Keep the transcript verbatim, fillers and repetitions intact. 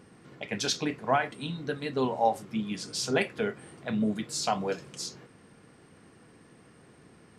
I can just click right in the middle of this selector and move it somewhere else.